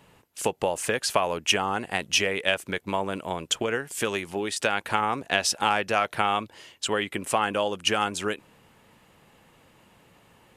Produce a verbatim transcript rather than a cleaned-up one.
Football Fix. Follow John at J F McMullen on Twitter. Philly Voice dot com, S I dot com is where you can find all of John's written